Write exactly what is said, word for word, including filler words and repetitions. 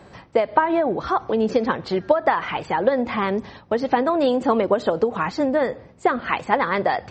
在八月五号为您现场直播的海峡论坛，我是樊东宁，从美国首都华盛顿向海峡两岸的